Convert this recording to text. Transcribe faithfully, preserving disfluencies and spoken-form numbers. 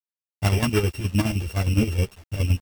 I wonder if you'd mind if I move it. Um,